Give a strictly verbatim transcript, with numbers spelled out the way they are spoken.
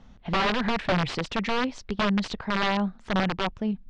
Have you ever heard from your sister, Joyce? Began Mister Carlyle, somewhat abruptly.